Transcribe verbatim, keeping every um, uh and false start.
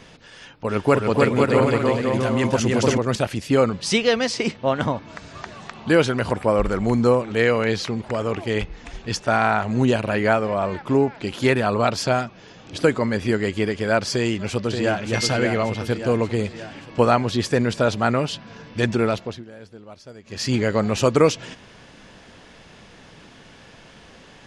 Por el cuerpo, por el cuerpo, técnico, técnico, técnico, y también, por supuesto, por nuestra afición. ¿Sigue Messi o no? Leo es el mejor jugador del mundo. Leo es un jugador que está muy arraigado al club, que quiere al Barça. Estoy convencido que quiere quedarse y nosotros sí, ya, nosotros ya sabe ya, que vamos a hacer ya, todo lo que ya, podamos y esté en nuestras manos dentro de las posibilidades del Barça de que siga con nosotros.